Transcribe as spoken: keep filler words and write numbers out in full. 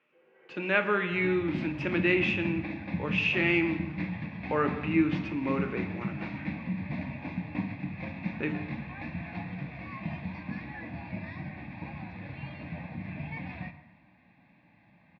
To never use intimidation or shame or abuse to motivate one another. They've